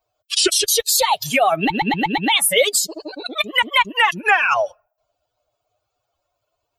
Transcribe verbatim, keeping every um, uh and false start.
Check your me me message now!